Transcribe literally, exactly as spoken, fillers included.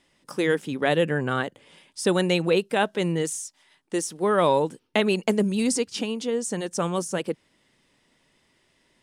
clear if he read it or not. So when they wake up in this this world, I mean, and the music changes, and it's almost like a